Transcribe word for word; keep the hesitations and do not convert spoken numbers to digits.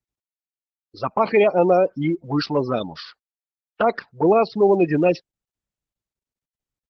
За пахаря она и вышла замуж. Так была основана династия